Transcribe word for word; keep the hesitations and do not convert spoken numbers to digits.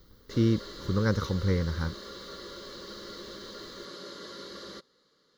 ที่คุณต้องการจะคอมเพลนนะครับ